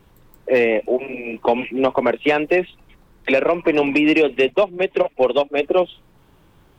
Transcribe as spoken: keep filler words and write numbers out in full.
eh, un, com, unos comerciantes que le rompen un vidrio de dos metros por dos metros